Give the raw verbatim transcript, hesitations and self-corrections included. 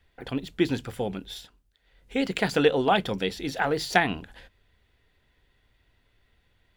on its business performance. Here to cast a little light on this is Alice Tsang,